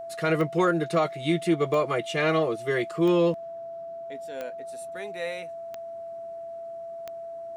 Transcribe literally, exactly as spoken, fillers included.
It's kind of important to talk to YouTube about my channel. It was very cool. It's a, it's a spring day.